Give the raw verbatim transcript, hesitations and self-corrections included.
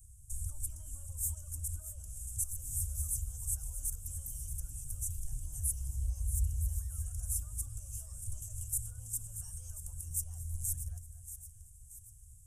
Confía en el nuevo suero que exploren. Sus deliciosos y nuevos sabores contienen electrolitos, vitaminas e minerales que les dan una hidratación superior. Deja que exploren su verdadero potencial. Deshidratación.